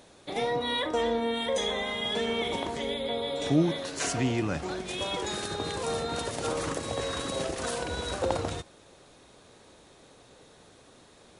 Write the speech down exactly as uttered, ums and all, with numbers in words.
Put svile.